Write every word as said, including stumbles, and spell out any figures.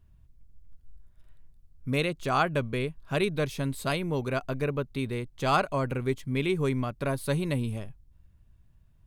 ਮੇਰੇ ਚਾਰ ਡੱਬੇ ਹਰੀ ਦਰਸ਼ਨ ਸਾਈਂ ਮੋਗਰਾ ਅਗਰਬੱਤੀ ਦੇ ਚਾਰ ਆਰਡਰ ਵਿੱਚ ਮਿਲੀ ਹੋਈ ਮਾਤਰਾ ਸਹੀ ਨਹੀਂ ਹੈ।